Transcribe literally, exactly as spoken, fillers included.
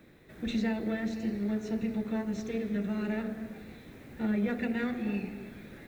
which is out west in what some people call the state of Nevada, uh, Yucca Mountain.